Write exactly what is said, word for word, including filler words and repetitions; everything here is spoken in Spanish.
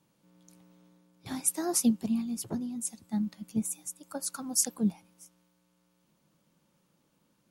Los estados imperiales podían ser tanto eclesiásticos como seculares.